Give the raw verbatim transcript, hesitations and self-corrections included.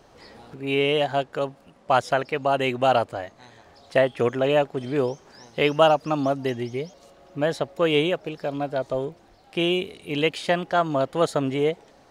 ये यहाँ कब पाँच साल के बाद एक बार आता है, चाहे चोट लगे या कुछ भी हो, एक बार अपना मत दे दीजिए। मैं सबको यही अपील करना चाहता हूँ कि इलेक्शन का महत्व समझिए